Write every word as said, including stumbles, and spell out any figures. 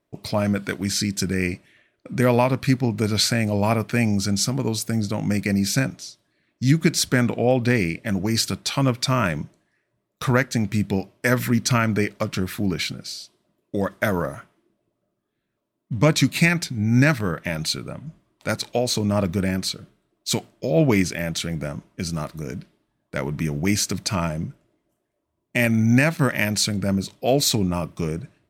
climate that we see today, there are a lot of people that are saying a lot of things, and some of those things don't make any sense. You could spend all day and waste a ton of time correcting people every time they utter foolishness or error. But you can't never answer them. That's also not a good answer. So always answering them is not good. That would be a waste of time. And never answering them is also not good,